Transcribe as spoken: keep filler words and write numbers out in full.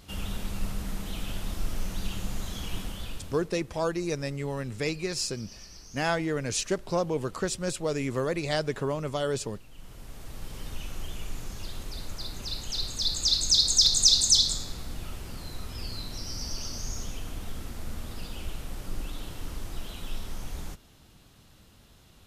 Birthday party, and then you were in Vegas, and now you're in a strip club over Christmas, whether you've already had the coronavirus or...